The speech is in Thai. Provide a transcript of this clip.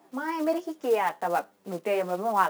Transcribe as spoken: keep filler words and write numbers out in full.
ไม่ไม่ได้ขี้เกียจแต่แบบหนูเตรียมไว้เมื่อวาน